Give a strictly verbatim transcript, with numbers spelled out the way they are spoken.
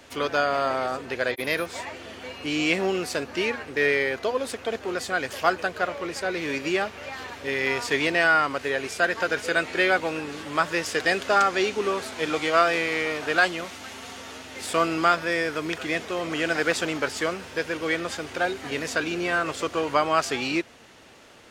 Flota de carabineros, y es un sentir de todos los sectores poblacionales. Faltan carros policiales y hoy día eh, se viene a materializar esta tercera entrega con más de setenta vehículos en lo que va de, del año. Son más de dos mil quinientos millones de pesos en inversión desde el gobierno central, y en esa línea nosotros vamos a seguir.